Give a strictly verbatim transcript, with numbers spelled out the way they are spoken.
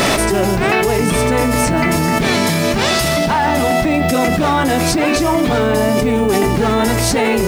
Wasting time. I don't think I'm gonna change your mind. You ain't gonna change